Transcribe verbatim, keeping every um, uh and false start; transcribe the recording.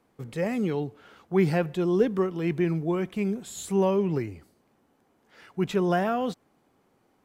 of Daniel, we have deliberately been working slowly, which allows